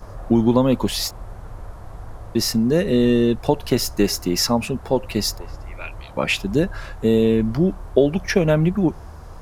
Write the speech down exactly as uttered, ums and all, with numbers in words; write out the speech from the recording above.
uygulama ekosisteminde e, podcast desteği, Samsung Podcast desteği vermeye başladı. E, bu oldukça önemli bir